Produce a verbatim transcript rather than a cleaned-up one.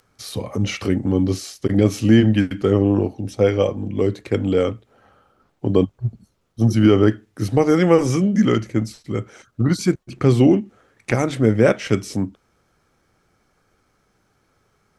Das ist so anstrengend, man. Das, dein ganzes Leben geht einfach nur noch ums Heiraten und Leute kennenlernen. Und dann sind sie wieder weg. Es macht ja nicht mal Sinn, die Leute kennenzulernen. Du würdest ja die Person gar nicht mehr wertschätzen.